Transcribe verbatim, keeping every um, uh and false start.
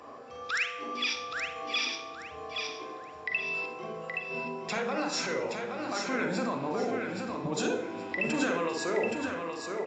잘 발랐어요. 잘 발랐어요. 알코올 냄새도 안 나고. 알코올 냄새도 안 나고. 뭐지? 엄청 잘 발랐어요. 엄청 잘 발랐어요.